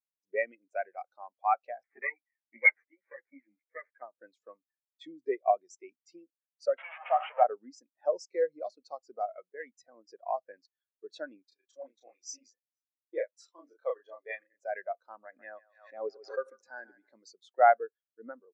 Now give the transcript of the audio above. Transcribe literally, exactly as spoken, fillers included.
Bama Insider dot com podcast. Today, we got Steve Sarkisian's press conference from Tuesday, August eighteenth. Sarkisian talks about a recent health scare. He also talks about a very talented offense returning to the twenty twenty season. We have tons of coverage on Bama Insider dot com right now. Now is a perfect time to become a subscriber. Remember,